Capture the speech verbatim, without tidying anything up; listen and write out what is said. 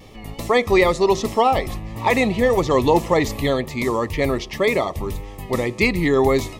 Frankly, I was a little surprised. I didn't hear it was our low price guarantee or our generous trade offers. What I did hear was,